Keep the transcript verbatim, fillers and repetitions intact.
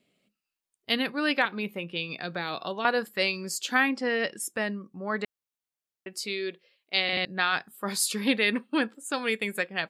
And it really got me thinking about a lot of things, trying to spend more days in gratitude and not frustrated with so many things that can happen